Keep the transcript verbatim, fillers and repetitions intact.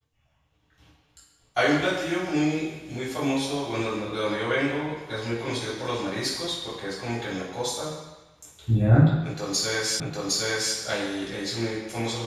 Hay un platillo muy, muy famoso, bueno, de donde yo vengo, es muy conocido por los mariscos, porque es como que en la costa. ¿Ya? Entonces, entonces ahí, ahí es muy famoso